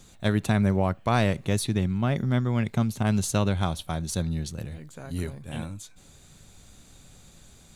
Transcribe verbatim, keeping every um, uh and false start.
Every time they walk by it, guess who they might remember when it comes time to sell their house five to seven years later? Exactly. You. Yeah.